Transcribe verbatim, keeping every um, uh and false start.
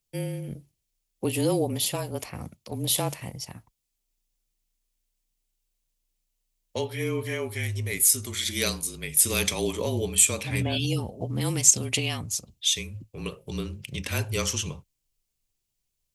嗯，我觉得我们需要一个谈，我们需要谈一下。OK OK OK，你每次都是这个样子，每次都来找我说哦，我们需要我谈一谈。没有，我没有每次都是这个样子。行，我们我们你谈，你要说什么？